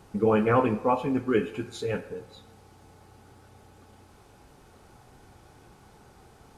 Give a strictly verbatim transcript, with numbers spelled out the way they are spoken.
going out and crossing the bridge to the sand pits.